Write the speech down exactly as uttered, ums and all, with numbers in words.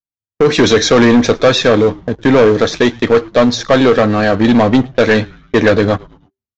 Põhjuseks oli ilmselt asjaolu, et Ülo juures leiti kott Ants Kaljuranna ja Vilma Vinteri kirjadega.